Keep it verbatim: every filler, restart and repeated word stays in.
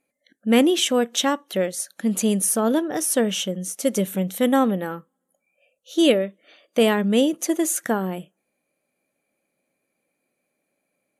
Many short chapters contain solemn assertions to different phenomena. Here they are made to the sky.